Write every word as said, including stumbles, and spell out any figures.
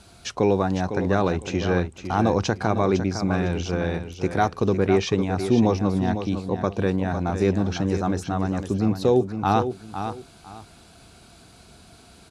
školovania a tak ďalej. Čiže áno, očakávali by sme, že tie krátkodobé riešenia sú možno v nejakých opatreniach na zjednodušenie zamestnávania cudzincov a